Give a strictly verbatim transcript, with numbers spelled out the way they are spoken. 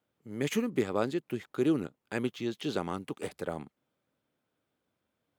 مےٚ چھنہٕ بیہان ز تہۍ کٔرو نہٕ امہ چیزٕچ ضمانتک احترام۔